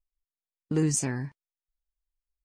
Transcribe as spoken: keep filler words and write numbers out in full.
Loser.